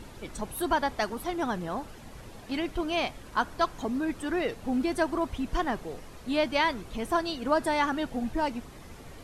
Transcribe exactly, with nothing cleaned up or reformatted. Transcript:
접수받았다고 설명하며 이를 통해 악덕 건물주를 공개적으로 비판하고 이에 대한 개선이 이루어져야 함을 공표하기